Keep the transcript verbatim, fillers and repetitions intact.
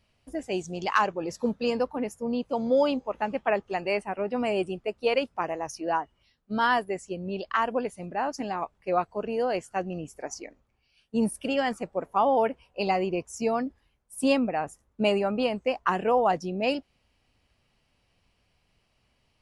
de seis mil árboles, cumpliendo con esto un hito muy importante para el Plan de Desarrollo Medellín Te Quiere y para la ciudad. Más de cien mil árboles sembrados en la que va corrido esta administración. Inscríbanse por favor en la dirección siembrasmedioambiente arroba gmail.